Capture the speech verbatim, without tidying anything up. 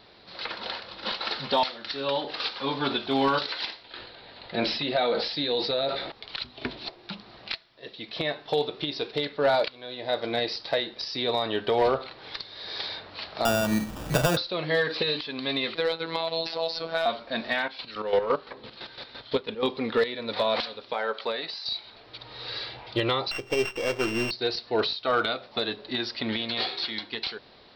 dollar bill over the door and see how it seals up. If you can't pull the piece of paper out, you know you have a nice tight seal on your door. Um, the Hunstone Heritage and many of their other models also have an ash drawer with an open grate in the bottom of the fireplace. You're not supposed to ever use this for startup, but it is convenient to get your